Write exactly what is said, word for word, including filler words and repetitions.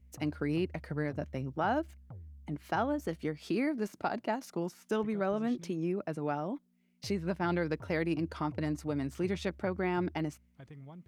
and create a career that they love. And fellas, if you're here, this podcast will still be relevant to you as well. She's the founder of the Clarity and Confidence Women's Leadership Program and is